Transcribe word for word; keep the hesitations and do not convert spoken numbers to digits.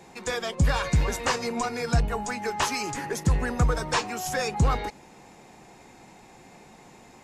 that I got is spending money like a real G. It's to remember the day you said grumpy.